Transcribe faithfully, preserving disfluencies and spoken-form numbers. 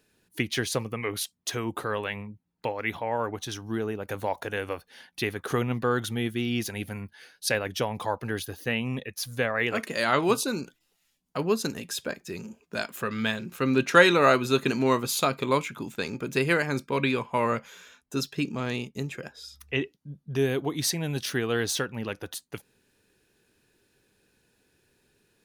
features some of the most toe-curling body horror, which is really like evocative of David Cronenberg's movies and even say like John Carpenter's The Thing. It's very like okay I wasn't I wasn't expecting that from Men. From the trailer I was looking at more of a psychological thing, but to hear it has body horror does pique my interest. It the what you've seen in the trailer is certainly like the the